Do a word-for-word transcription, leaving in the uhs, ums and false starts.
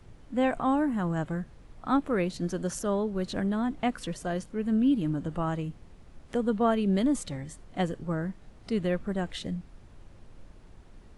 There are, however, operations of the soul which are not exercised through the medium of the body, though the body ministers, as it were, to their production.